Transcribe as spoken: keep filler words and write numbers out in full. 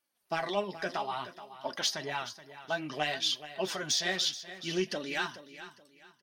Parla el català, el castellà, l'anglès, el francès i l'italià.